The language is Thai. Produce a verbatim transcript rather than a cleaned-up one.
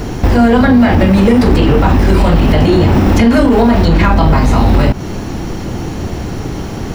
เธอแล้วมันเหมือนมันมีเรื่องจุกจิกหรือเปล่าคือคนอิตาลีอ่ะฉันเพิ่งรู้ว่ามันกินข้าวตอนบ่ายสองเว้ย